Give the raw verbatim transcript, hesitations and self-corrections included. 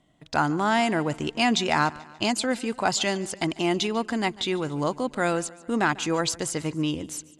Online or with the Angie app, answer a few questions, and Angie will connect you with local pros who match your specific needs.